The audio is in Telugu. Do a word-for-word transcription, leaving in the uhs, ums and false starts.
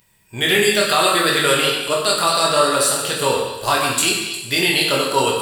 నిర్ణీత కాల వ్యవధిలోని కొత్త ఖాతాదారుల సంఖ్యతో భాగించి దీనిని కనుక్కోవచ్చు.